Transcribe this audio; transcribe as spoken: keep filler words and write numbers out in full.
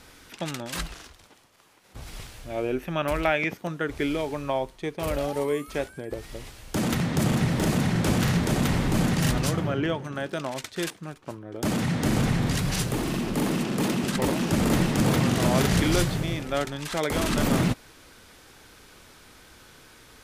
నాకు తెలిసి మనోళ్ళు లాగేసుకుంటాడు కిల్లు ఒక నాక్ చేత రవై ఇచ్చేస్తున్నాడు అక్కడ మనోడు మళ్ళీ ఒకడినైతే నాక్ చేస్తున్నట్టున్నాడు నాలుగు కిల్లు వచ్చినాయి ఇందాటి నుంచి అలాగే ఉన్నాయి